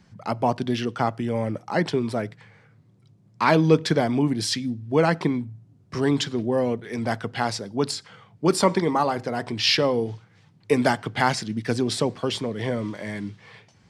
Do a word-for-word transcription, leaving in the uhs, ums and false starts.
I bought the digital copy on iTunes. Like, I look to that movie to see what I can bring to the world in that capacity. Like, what's what's something in my life that I can show in that capacity, because it was so personal to him. And